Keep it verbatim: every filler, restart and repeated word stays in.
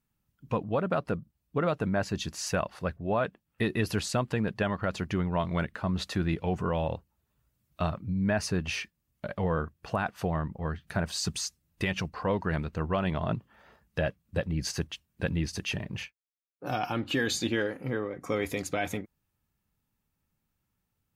but what about the what about the message itself? Like, what is there something that Democrats are doing wrong when it comes to the overall uh, message or platform or kind of substantial program that they're running on that that needs to that needs to change? Uh, I'm curious to hear hear what Chloe thinks, but I think